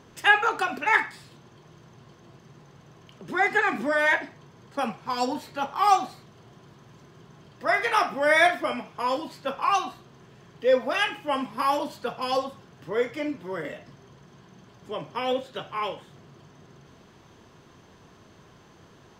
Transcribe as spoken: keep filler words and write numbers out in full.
Temple complex. Breaking of bread from house to house. Breaking of bread from house to house. They went from house to house breaking bread. From house to house.